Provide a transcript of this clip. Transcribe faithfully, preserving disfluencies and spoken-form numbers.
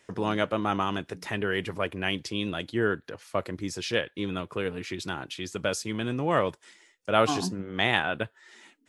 blowing up at my mom at the tender age of like nineteen, like you're a fucking piece of shit, even though clearly she's not. She's the best human in the world. But I was oh. just mad